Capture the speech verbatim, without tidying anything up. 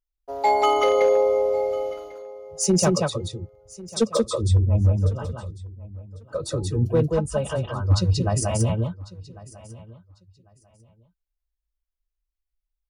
Xin chào cậu chủ, chúc chúc cậu chủ ngày mới tốt lành. Cậu chủ đừng quên thắt dây an toàn trước khi lái xe nhé.